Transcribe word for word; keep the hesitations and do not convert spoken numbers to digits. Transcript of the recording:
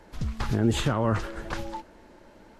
and the shower.